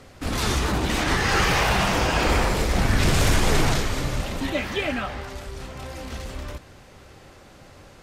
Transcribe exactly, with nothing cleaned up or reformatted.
¡De lleno!